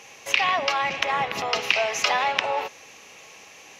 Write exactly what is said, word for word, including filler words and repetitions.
Sky one time for first time.